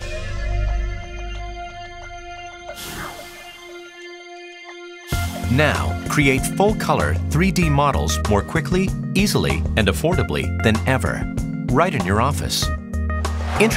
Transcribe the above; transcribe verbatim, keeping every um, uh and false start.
Now, create full-color three D models more quickly, easily, and affordably than ever, right in your office.